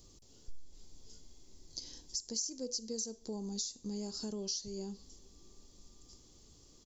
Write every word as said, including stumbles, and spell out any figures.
спасибо тебе за помощь моя хорошая